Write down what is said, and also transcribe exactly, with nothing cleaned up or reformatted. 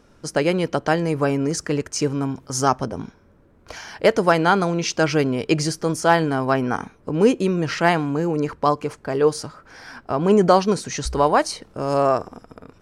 состояние тотальной войны с коллективным Западом. Это война на уничтожение, экзистенциальная война. Мы им мешаем, мы у них палки в колесах. Мы не должны существовать,